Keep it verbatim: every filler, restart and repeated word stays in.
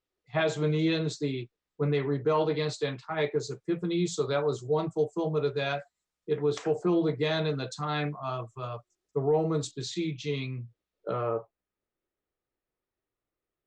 Hasmoneans, the when they rebelled against Antiochus Epiphanes, so that was one fulfillment of that. It was fulfilled again in the time of uh, the Romans besieging uh,